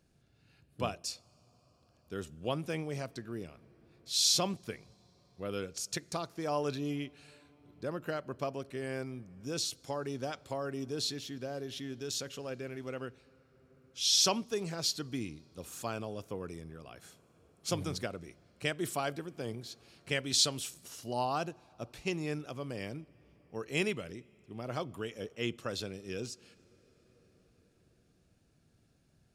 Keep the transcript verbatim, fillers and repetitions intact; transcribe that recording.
But there's one thing we have to agree on. Something, whether it's TikTok theology, Democrat, Republican, this party, that party, this issue, that issue, this sexual identity, whatever, something has to be the final authority in your life. Something's mm-hmm. got to be. Can't be five different things. Can't be some flawed opinion of a man or anybody, no matter how great a president is.